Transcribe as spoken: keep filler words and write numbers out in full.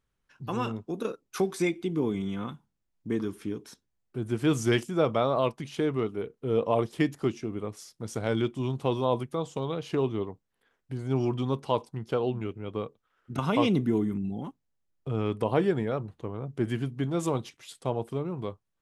Hmm. Ama o da çok zevkli bir oyun ya. Battlefield. Battlefield zevkli de ben artık şey böyle e, arcade kaçıyor biraz. Mesela Hellet Uzun tadını aldıktan sonra şey oluyorum. Birini vurduğunda tatminkar olmuyorum ya da Daha fark, yeni bir oyun mu o? e, daha yeni ya muhtemelen. Battlefield bir ne zaman çıkmıştı tam hatırlamıyorum da.